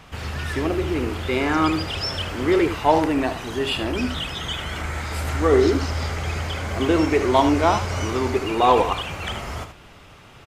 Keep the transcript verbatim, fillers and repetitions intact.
So you want to be getting down and really holding that position through a little bit longer and a little bit lower.